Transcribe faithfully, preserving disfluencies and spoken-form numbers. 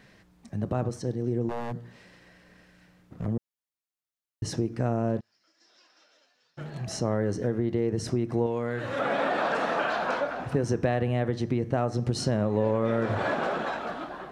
And the Bible study leader, Lord, I'm this week, God. I'm sorry, as every day this week, Lord. It feels like batting average would be a thousand percent, Lord.